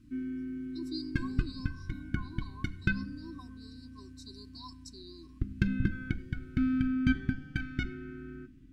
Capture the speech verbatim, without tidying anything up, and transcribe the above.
If you know your whole world, then I'll never be able to do that to you.